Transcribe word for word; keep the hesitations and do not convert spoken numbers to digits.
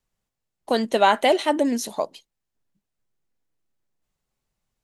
كنت بعتها لحد من صحابي.